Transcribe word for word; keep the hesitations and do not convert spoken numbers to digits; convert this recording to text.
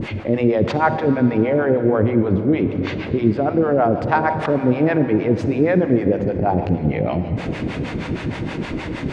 and he attacked him in the area where he was weak. He's under attack from the enemy. It's the enemy that's attacking you.